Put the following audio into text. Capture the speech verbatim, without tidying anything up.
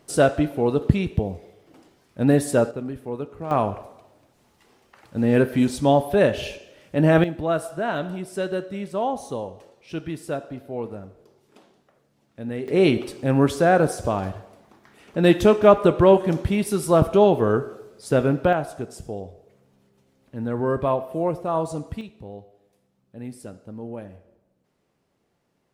set before the people, and they set them before the crowd. And they had a few small fish, and having blessed them, he said that these also should be set before them. And they ate and were satisfied. And they took up the broken pieces left over, seven baskets full. And there were about four thousand people, and he sent them away.